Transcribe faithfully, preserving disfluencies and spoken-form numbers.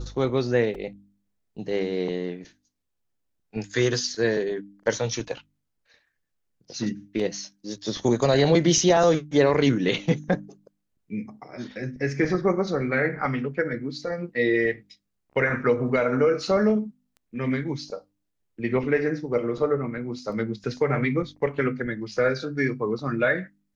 juegos de, de First eh, Person Shooter. Sí. P S. Entonces jugué con alguien muy viciado y era horrible. No, es es que esos juegos online, a mí lo que me gustan, eh, por ejemplo, jugarlo solo no me gusta. League of Legends, jugarlo solo no me gusta. Me gusta es con amigos porque lo que me gusta de esos videojuegos online